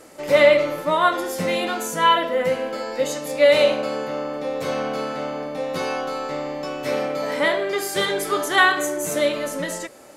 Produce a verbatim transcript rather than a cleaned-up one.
Kay performs his feat on Saturday at Bishopsgate. The Hendersons will dance and sing as Mister